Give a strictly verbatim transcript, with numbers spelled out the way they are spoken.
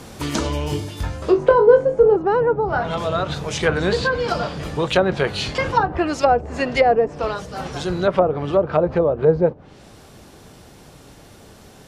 Ustam nasılsınız? Merhabalar. Merhabalar, hoş geldiniz. Sizi tanıyalım. Volkan İpek. Ne farkınız var sizin diğer restoranlardan? Bizim ne farkımız var? Kalite var, lezzet.